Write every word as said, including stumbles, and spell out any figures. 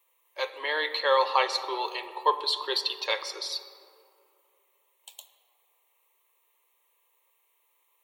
at Mary Carroll High School in Corpus Christi, Texas.